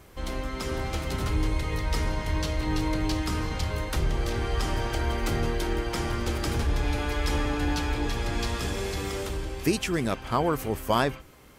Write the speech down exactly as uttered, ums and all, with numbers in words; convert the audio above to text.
Featuring a powerful five